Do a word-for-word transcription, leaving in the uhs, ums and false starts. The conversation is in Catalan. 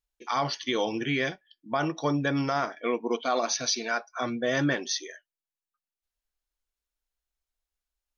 Àustria-Hongria van condemnar el brutal assassinat amb vehemència.